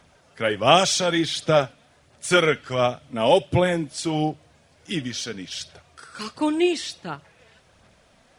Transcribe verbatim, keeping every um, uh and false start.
kraj vašarišta, crkva na Oplencu i više ništa. Kako ništa?